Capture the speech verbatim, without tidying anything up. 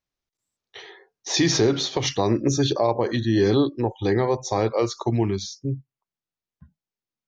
Sie selbst verstanden sich aber ideell noch längere Zeit als Kommunisten.